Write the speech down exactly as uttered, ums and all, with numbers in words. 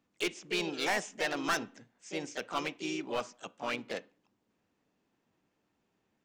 It's been less than a month since the committee was appointed.